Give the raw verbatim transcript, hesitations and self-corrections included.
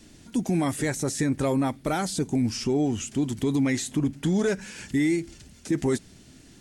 Com uma festa central na praça, com shows, tudo, toda uma estrutura, e depois